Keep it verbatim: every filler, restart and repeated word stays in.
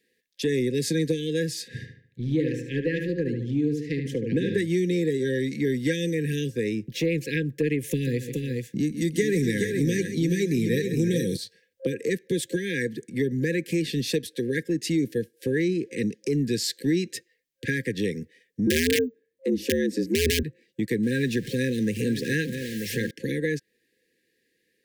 Jay, you listening to all this? Yes, I'm definitely going to use Hinge right now. Not that you need it. You're you're young and healthy. James, I'm thirty-five. Five. You, you're getting there. Getting you might there. you might need it. Who knows? But if prescribed, your medication ships directly to you for free and indiscreet packaging. No insurance is needed. You can manage your plan on the Hims app, track progress,